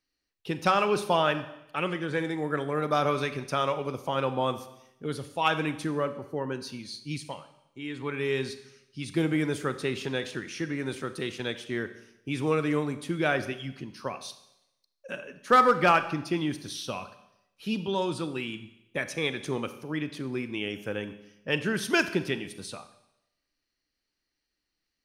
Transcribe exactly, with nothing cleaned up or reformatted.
Quintana was fine. I don't think there's anything we're going to learn about Jose Quintana over the final month. It was a five-inning, two-run performance. He's he's fine. He is what it is. He's going to be in this rotation next year. He should be in this rotation next year. He's one of the only two guys that you can trust. Uh, Trevor Gott continues to suck. He blows a lead that's handed to him, a three to two lead in the eighth inning. And Drew Smith continues to suck.